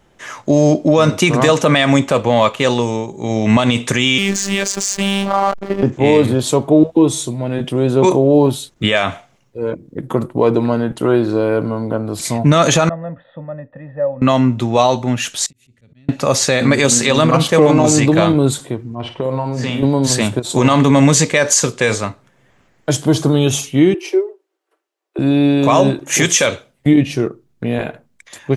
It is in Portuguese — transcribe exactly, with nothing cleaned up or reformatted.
O, o antigo dele Então, também é muito bom, aquele o, o Money Trees e esse assim. depois, E, é só que eu ouço, Money Trees é o que eu o- ouço. yeah. É, eu curto bué do Money Trees, é a mesma grande som. Não, já não me lembro se o Money Trees é o nome do álbum especificamente, ou se é, mas eu, eu Hum, lembro-me de Acho ter que é o uma nome de uma música. música. Acho que é o nome de Sim, uma sim. música O nome só. de uma música é de certeza. Mas depois também os Future. Qual? eh, os Future? Future, yeah. Depois